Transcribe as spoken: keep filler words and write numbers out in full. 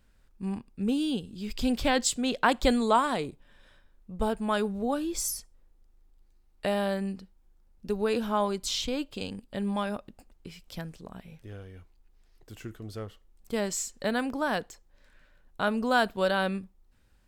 M- me, you can catch me. I can lie. But my voice and the way how it's shaking and my... You can't lie. Yeah, yeah. The truth comes out. Yes, and I'm glad. I'm glad what I'm